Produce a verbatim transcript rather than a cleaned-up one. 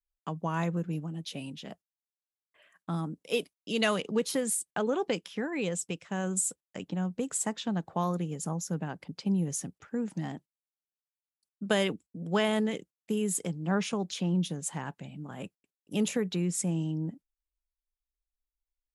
Uh, why would we want to change it? Um, it, you know, which is a little bit curious because, you know, a big section of quality is also about continuous improvement. But when these inertial changes happen, like introducing